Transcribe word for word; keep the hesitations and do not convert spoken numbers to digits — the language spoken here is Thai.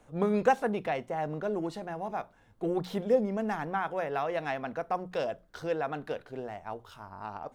มึงก็สนิทกับไอ้แจมึงก็รู้ใช่ไหมว่าแบบกูคิดเรื่องนี้มานานมากเว้ยแล้วยังไงมันก็ต้องเกิดขึ้นแล้วมันเกิดขึ้นแล้วครับ